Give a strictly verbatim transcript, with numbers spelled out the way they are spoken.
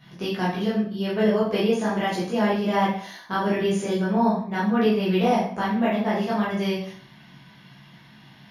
அதை காட்டிலும் எவ்வளவோ பெரிய சாம்ராஜ்யத்தை ஆளுகிறார். அவருடைய செல்வமோ நம்முடையதை விட பன்மடங்கு அதிகமானது.